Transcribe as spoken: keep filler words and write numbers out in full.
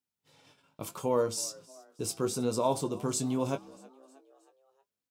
Of course, this person is also the person you will have